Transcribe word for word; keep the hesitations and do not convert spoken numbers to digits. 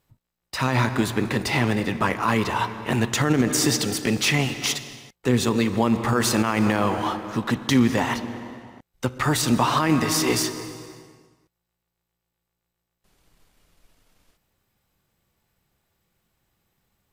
Taihaku's been contaminated by Ida, and the tournament system's been changed. There's only one person I know who could do that. The person behind this is...